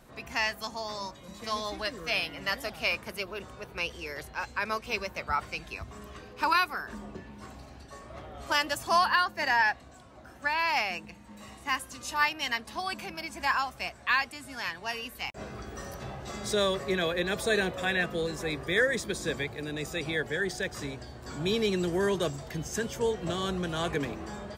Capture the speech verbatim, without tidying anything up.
because the whole Dole Whip thing, and that's okay because it went with my ears. Uh, I'm okay with it, Rob, thank you. However, planned this whole outfit up. Craig has to chime in. I'm totally committed to that outfit at Disneyland. What did he say? So, you know, an upside down pineapple is a very specific, and then they say here, very sexy, meaning in the world of consensual non-monogamy.